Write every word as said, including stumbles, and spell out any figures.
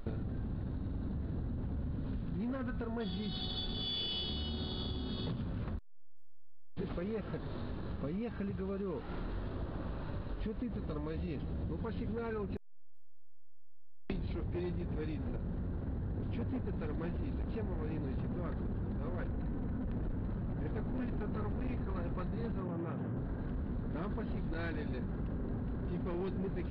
Не надо тормозить. Поехали. Поехали, говорю. Что ты-то тормозишь? Ну посигналил тебе, что впереди творится. Что ты-то тормозишь? Зачем аварийную ситуацию? Давай. Эта курица там выехала и подрезала нас. Там посигналили. Типа вот мы такие.